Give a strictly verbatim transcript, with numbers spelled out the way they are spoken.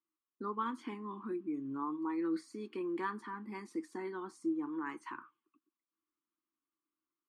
老闆請我去元朗米路斯徑間餐廳食西多士飲奶茶